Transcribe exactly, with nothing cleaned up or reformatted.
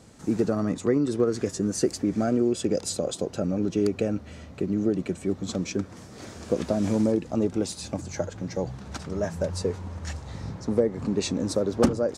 EcoDynamics range, as well as getting the six-speed manual, so you get the start-stop technology again, giving you really good fuel consumption. Got the downhill mode and the ability to turn off the traction control to the left there too. It's in very good condition inside as well as outside.